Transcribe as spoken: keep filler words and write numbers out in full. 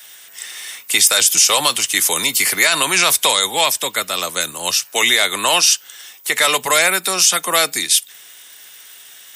Και η στάση του σώματος και η φωνή και η χρειά, νομίζω αυτό, εγώ αυτό καταλαβαίνω ως πολύ αγνός και καλοπροαίρετος ακροατής.